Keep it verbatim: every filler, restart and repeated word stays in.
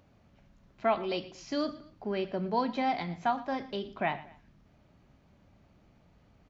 Frog Leg Soup Kueh Kemboja and Salted Egg Crab